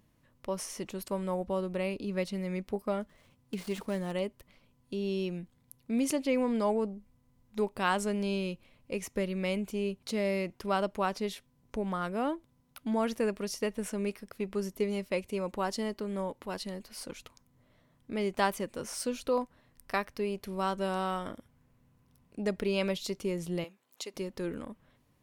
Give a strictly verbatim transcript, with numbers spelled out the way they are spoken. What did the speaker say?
После се чувствам много по-добре и вече не ми пука и всичко е наред. И мисля, че има много доказани експерименти, че това да плачеш помага. Можете да прочетете сами какви позитивни ефекти има плаченето, но плаченето също. Медитацията също, както и това да, да приемеш, че ти е зле, че ти е тъжно.